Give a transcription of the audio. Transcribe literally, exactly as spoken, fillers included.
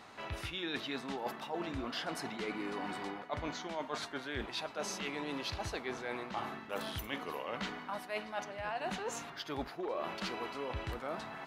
Viel hier so auf Pauli und Schanze die Ecke und so. Ab und zu mal was gesehen. Ich habe das irgendwie in die Straße gesehen. Ah, das ist Mikro, eh? Aus welchem Material das ist? Styropor. Styropor, oder?